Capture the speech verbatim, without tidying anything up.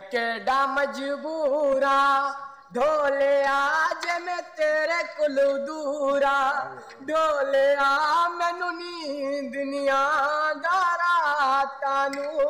केड़ा मजबूरा ढोले आज मैं तेरे कोलू दूरा ढोले आ मैनू नींद नी आंदा रातां नू।